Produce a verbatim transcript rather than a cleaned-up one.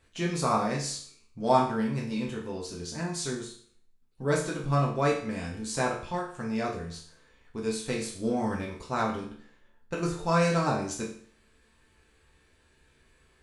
Jim's eyes, wandering in the intervals of his answers, rested upon a white man who sat apart from the others, with his face worn and clouded, but with quiet eyes that